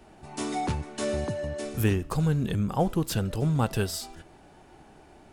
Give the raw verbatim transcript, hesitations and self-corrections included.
Willkommen im Autozentrum Mathis.